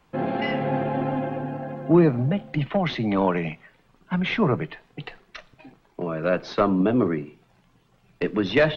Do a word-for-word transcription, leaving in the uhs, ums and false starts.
We have met before, Signore. I'm sure of it. it. Why, that's some memory. It was yesterday.